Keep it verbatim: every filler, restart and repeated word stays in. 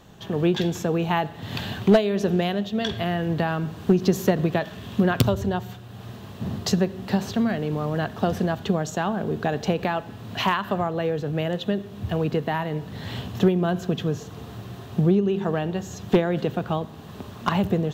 regions, so we had layers of management, and um, we just said we got we're not close enough to the customer anymore. We're not close enough to our seller. We've got to take out half of our layers of management, and we did that in three months, which was really horrendous, very difficult. I have been there